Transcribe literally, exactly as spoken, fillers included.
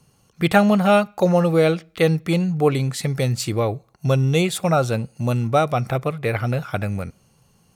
बिथांमोनहा Commonwealth tenpin बलिं चेम्पियनशिपआव मोन नै सनाजों मोन बा बान्थाफोर देरहानो हादोंमोन।